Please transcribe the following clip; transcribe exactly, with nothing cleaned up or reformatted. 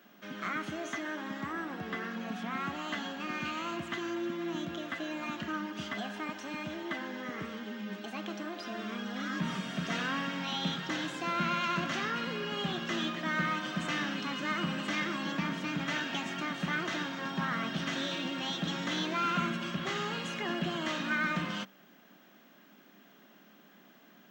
I feel so alone on the Friday nights. Can you make it feel like home if I tell you you're mine? It's like I told you, honey. Don't make me sad, don't make me cry. Sometimes love is not enough and the road gets tough. I don't know why. Keep making me laugh. Let's go get high.